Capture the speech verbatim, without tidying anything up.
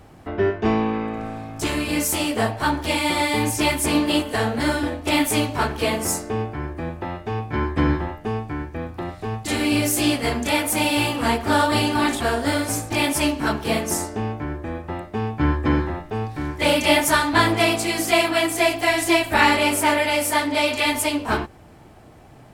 Do you see the pumpkins dancing neath the moon? Dancing pumpkins. Do you see them dancing like glowing orange balloons? Dancing pumpkins. They dance on Monday, Tuesday, Wednesday, Thursday, Friday, Saturday, Sunday, dancing pumpkins.